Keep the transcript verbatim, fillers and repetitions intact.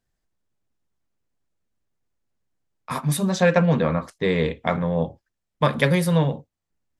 あ、もうそんな洒落たもんではなくて、あの、まあ、逆にその、